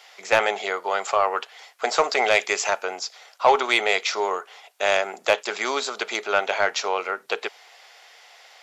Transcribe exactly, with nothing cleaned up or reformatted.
examine here going forward. When something like this happens, how do we make sure um, that the views of the people on the hard shoulder, that the